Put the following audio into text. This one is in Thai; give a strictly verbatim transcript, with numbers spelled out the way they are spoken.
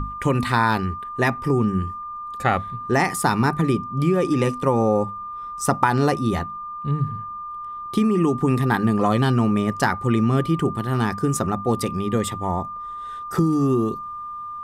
ทนทานและพลุนครับและสามารถผลิตเยื่ออิเล็กโทรสปันละเอียดที่มีรูพุนขนาดหนึ่งร้อยนาโนเมตรจากโพลิเมอร์ที่ถูกพัฒนาขึ้นสำหรับโปรเจกต์นี้โดยเฉพาะคือ